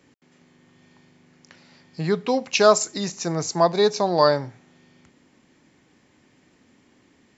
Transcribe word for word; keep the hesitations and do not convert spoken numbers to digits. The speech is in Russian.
ютуб час истины смотреть онлайн